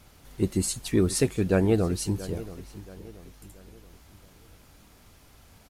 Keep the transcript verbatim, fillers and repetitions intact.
était situé au siècle dernier dans le cimetière.